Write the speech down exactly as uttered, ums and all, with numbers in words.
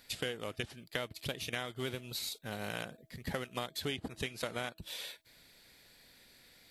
different, well, different garbage collection algorithms, uh, concurrent mark sweep and things like that.